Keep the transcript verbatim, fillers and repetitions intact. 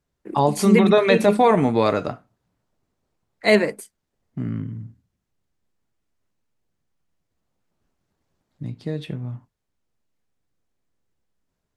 Altın İçinde bir burada şey. metafor mu bu arada? Evet. Hmm. Ne ki acaba?